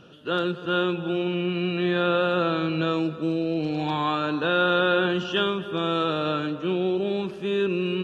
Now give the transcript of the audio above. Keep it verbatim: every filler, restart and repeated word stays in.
بنيانه على شفا جرف